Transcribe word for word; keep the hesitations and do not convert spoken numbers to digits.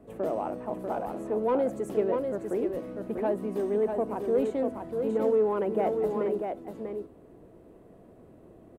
for a lot of health products. So one is just give it for free because these are really poor populations. We know we want to get as many